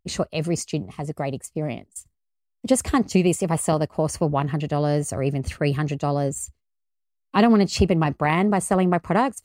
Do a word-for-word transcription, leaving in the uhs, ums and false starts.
sure every student has a great experience. I just can't do this if I sell the course for one hundred dollars or even three hundred dollars. I don't want to cheapen my brand by selling my products.